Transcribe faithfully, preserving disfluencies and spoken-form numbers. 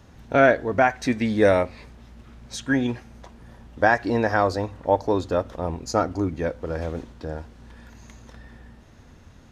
Alright, we're back to the uh, screen, back in the housing, all closed up. Um, it's not glued yet, but I haven't... Uh,